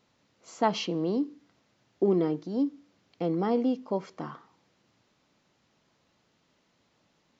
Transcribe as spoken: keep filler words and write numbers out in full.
Sashimi, Unagi and Maili Kofta.